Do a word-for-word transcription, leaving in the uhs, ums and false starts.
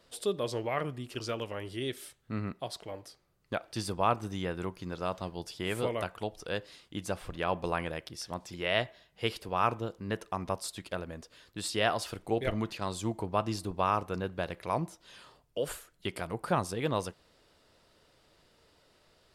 Dat is een waarde die ik er zelf aan geef mm-hmm. als klant. Ja, het is de waarde die jij er ook inderdaad aan wilt geven. Voilà. Dat klopt. Hè. Iets dat voor jou belangrijk is. Want jij hecht waarde net aan dat stuk element. Dus jij als verkoper ja. moet gaan zoeken wat is de waarde net bij de klant. Of je kan ook gaan zeggen als de